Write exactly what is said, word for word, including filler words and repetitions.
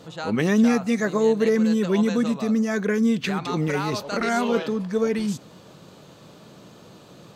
У меня нет никакого времени, вы не будете меня ограничивать, у меня есть право тут говорить.